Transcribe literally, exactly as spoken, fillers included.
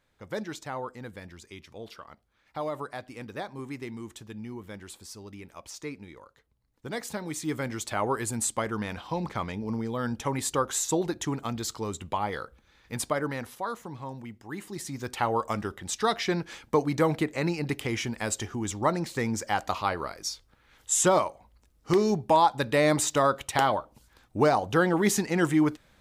Avengers Tower in Avengers Age of Ultron. However, at the end of that movie, they moved to the new Avengers facility in upstate New York. The next time we see Avengers Tower is in Spider-Man Homecoming, when we learn Tony Stark sold it to an undisclosed buyer. In Spider-Man Far From Home, we briefly see the tower under construction, but we don't get any indication as to who is running things at the high-rise. So, who bought the damn Stark Tower? Well, during a recent interview with